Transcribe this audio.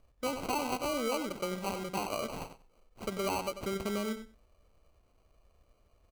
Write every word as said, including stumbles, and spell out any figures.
Yes, I have only anything hand power, said the rabbit gentleman.